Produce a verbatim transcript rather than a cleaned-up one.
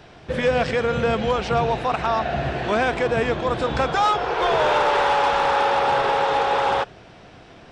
في آخر المواجهة وفرحة، وهكذا هي كرة القدم.